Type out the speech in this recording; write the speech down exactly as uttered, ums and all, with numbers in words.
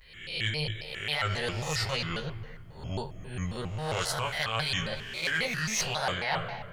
Yani hoşuma gitti. Bu, bu, bu, bu,